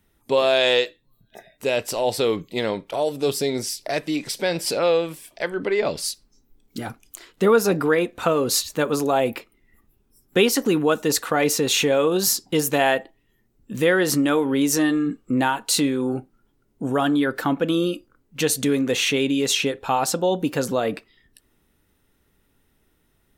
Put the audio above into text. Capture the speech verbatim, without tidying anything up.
but that's also, you know, all of those things at the expense of everybody else. Yeah. There was a great post that was like, basically what this crisis shows is that there is no reason not to run your company just doing the shadiest shit possible, because like